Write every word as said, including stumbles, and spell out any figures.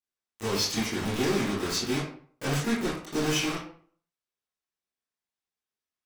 voice teacher at McGill University, and a frequent clinician